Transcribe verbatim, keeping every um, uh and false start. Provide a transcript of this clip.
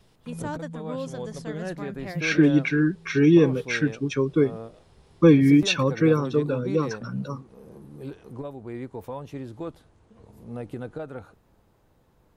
He saw that the rules of the service were imperative. 是一支职业美式足球队，位于乔治亚州的亚特兰大。